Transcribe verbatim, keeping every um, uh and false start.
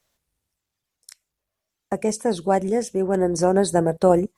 Aquestes guatlles viuen en zones de matoll